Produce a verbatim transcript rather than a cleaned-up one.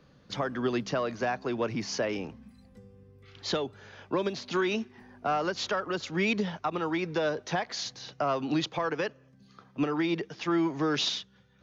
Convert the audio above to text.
It's hard to really tell exactly what he's saying. So Romans three, uh, let's start, let's read. I'm going to read the text, um, at least part of it. I'm going to read through verse